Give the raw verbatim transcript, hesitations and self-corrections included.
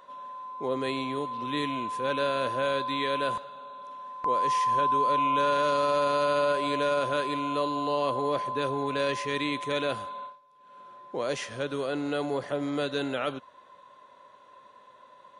ومن يضلل فلا هادي له، وأشهد أن لا إله إلا الله وحده لا شريك له، وأشهد أن محمدًا عبده